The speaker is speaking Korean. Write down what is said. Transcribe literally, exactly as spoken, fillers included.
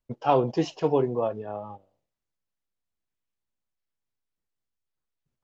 다 은퇴시켜버린 거 아니야.